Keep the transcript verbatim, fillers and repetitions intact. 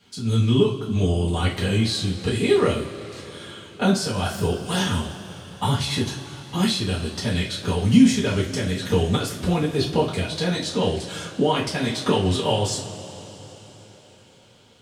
and look more like a superhero. And so I thought, wow, I should I should have a ten X goal. You should have a ten X goal. And that's the point of this podcast, ten X goals. Why ten X goals are